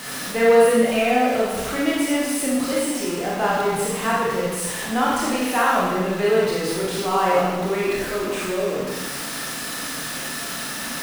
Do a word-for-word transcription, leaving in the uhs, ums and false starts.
There was an air of primitive simplicity about its inhabitants, not to be found in the villages which lie on the great coach road.